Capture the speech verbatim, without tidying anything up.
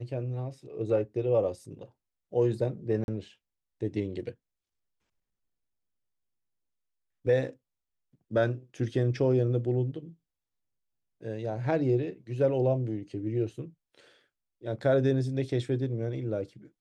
kendine has özellikleri var aslında. O yüzden denenir dediğin gibi. Ve ben Türkiye'nin çoğu yerinde bulundum. Ee, yani her yeri güzel olan bir ülke biliyorsun. Yani Karadeniz'in de keşfedilmeyen illaki bir